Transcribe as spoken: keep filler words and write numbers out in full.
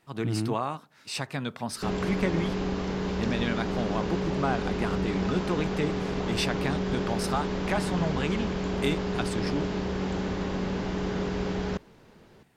de l'histoire. Mmh. Chacun ne pensera plus qu'à lui. Emmanuel Macron aura beaucoup de mal à garder une autorité et chacun ne pensera qu'à son nombril et à ce jour